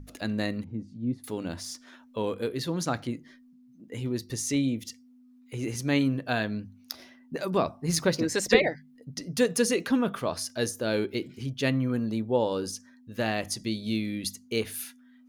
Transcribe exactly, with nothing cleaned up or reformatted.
and then his youthfulness, or it's almost like he he was perceived. His main, um, well, his question: he was a spare. Do, do, does it come across as though it, he genuinely was there to be used if